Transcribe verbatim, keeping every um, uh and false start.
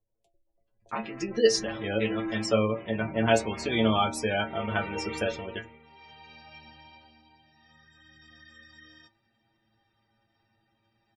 I can do this now. Yeah. You know? And so in, in high school too, you know, obviously I, I'm having this obsession with different.